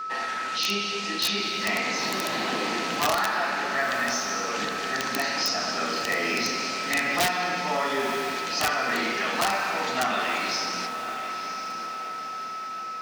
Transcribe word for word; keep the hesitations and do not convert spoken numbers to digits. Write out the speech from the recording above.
Cheek to cheek dancing. Well, I'd like to reminisce a little bit, bring back some of those days, and playing for you some of the delightful melodies